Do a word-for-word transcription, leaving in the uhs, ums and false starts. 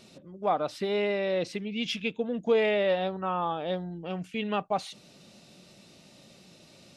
Guarda, se, se mi dici che comunque è, una, è, un, è un film appassionante,